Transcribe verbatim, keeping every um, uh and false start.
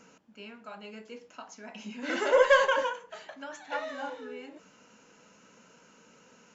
Damn, got negative thoughts right here. No self love man.